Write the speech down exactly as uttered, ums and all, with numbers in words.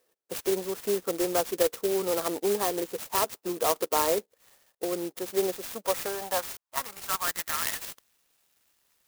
verstehen so viel von dem, was sie da tun und haben unheimliches Herzblut auch dabei. Und deswegen ist es super schön, dass ja, die Mitarbeiter da ist.